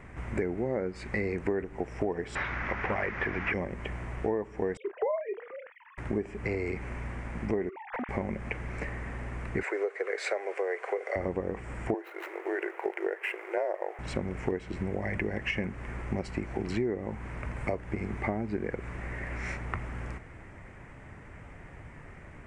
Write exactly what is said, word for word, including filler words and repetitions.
there was a vertical force applied to the joint, or a force with a vertical component. If we look at some of our, of our forces in the vertical direction now, some of the forces in the y direction must equal zero, up being positive.